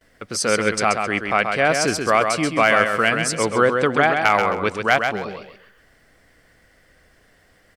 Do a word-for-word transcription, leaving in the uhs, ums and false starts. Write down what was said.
Episode of a Top three podcast is brought to you by our friends over at the Rat Hour with Rat Boy.